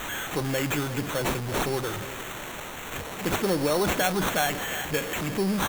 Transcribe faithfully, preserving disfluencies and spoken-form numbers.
for major depressive disorder. It's been a well-established fact that people who